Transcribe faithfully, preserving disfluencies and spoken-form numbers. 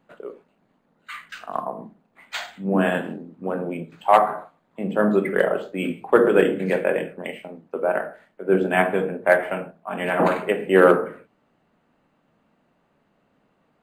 Um, when, when we talk in terms of triage, the quicker that you can get that information, the better. If there's an active infection on your network, if you're